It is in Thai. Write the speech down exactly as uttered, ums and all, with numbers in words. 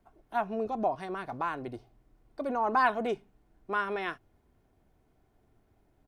อ่ะมึงก็บอกให้มากลับบ้านไปดิก็ไปนอนบ้านเขาดิมาทำไมอ่ะ